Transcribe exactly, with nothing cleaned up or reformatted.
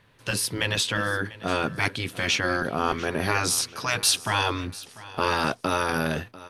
this minister, uh, Becky Fisher, um, and it has clips from uh, uh,